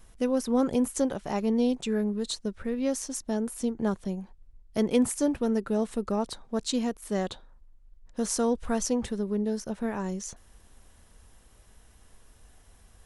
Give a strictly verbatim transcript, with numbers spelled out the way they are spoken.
There was one instant of agony during which the previous suspense seemed nothing. An instant when the girl forgot what she had said, her soul pressing to the windows of her eyes.